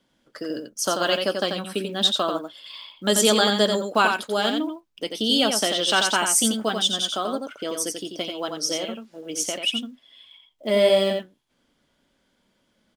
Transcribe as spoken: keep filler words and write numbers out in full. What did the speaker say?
que só agora é que ele tem um filho na escola. Mas ele anda no quarto ano daqui, ou seja, já está há cinco anos na escola, porque eles aqui têm o ano zero, o reception. Uh,